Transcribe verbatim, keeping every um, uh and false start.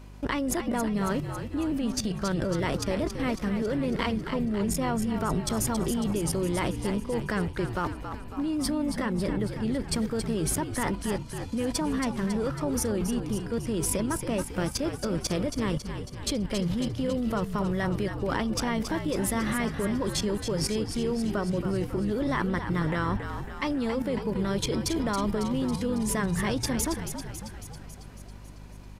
Anh rất đau nhói, nhưng vì chỉ còn ở lại trái đất hai tháng nữa nên anh không muốn gieo hy vọng cho Song Y để rồi lại khiến cô càng tuyệt vọng. Min Jun cảm nhận được khí lực trong cơ thể sắp cạn kiệt, nếu trong hai tháng nữa không rời đi thì cơ thể sẽ mắc kẹt và chết ở trái đất này. Chuyển cảnh Hee Kyung vào phòng làm việc của anh trai, phát hiện ra hai cuốn hộ chiếu của Jae Kyung và một người phụ nữ lạ mặt nào đó. Anh nhớ về cuộc nói chuyện trước đó với Min Jun rằng hãy chăm sóc